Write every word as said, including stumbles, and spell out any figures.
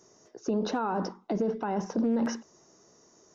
seemed charred as if by a sudden explosion.